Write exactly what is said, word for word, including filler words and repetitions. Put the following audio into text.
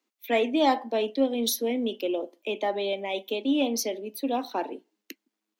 Fraideak bahitu egin zuen Mikelot, eta bere nahikerien zerbitzura jarri.